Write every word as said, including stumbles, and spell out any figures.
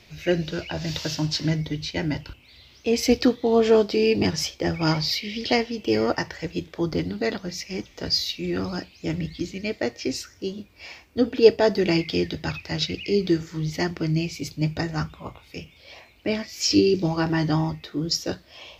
vingt-deux à vingt-trois centimètres de diamètre. Et c'est tout pour aujourd'hui. Merci d'avoir suivi la vidéo. À très vite pour de nouvelles recettes sur Yummy Cuisine et Pâtisserie. N'oubliez pas de liker, de partager et de vous abonner si ce n'est pas encore fait. Merci, bon Ramadan à tous